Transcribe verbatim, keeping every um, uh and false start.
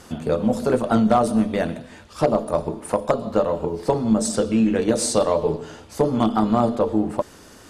और मुख्तलिफ अंदाज में बयान किया। खलक़हु फ़क़द्दरहु थुम्मा अस्सबील यस्सरहु थुम्मा अमातहु